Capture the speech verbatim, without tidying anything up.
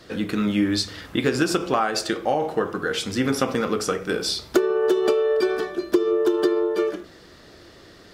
that you can use, because this applies to all chord progressions, even something that looks like this.